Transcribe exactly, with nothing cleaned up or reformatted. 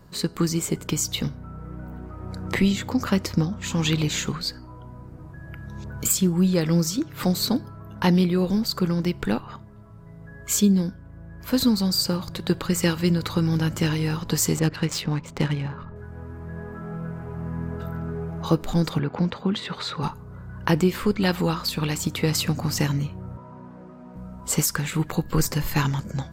se poser cette question. Puis-je concrètement changer les choses ? Si oui, allons-y, fonçons, améliorons ce que l'on déplore. Sinon, faisons en sorte de préserver notre monde intérieur de ces agressions extérieures. Reprendre le contrôle sur soi, à défaut de l'avoir sur la situation concernée. C'est ce que je vous propose de faire maintenant.